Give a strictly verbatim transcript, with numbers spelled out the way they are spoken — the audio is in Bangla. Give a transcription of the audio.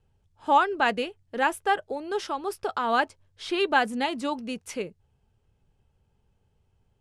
হর্ন বাদে রাস্তার অন্য সমস্ত আওয়াজ সেই বাজনায় যোগ দিচ্ছে।